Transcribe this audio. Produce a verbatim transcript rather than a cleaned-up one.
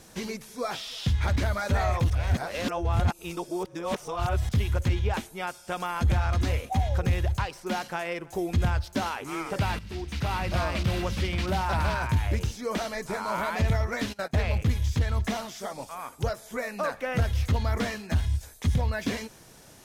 Иметь флаш, Акамадо Эроはインドフードソース地下で安にあったまがらねえ金で愛すら買えるこんな時代ただ一つ使えないのは信頼ビッチをはめてもはめられんなでもビッチへの感謝も忘れんな巻き込まれんなそんな現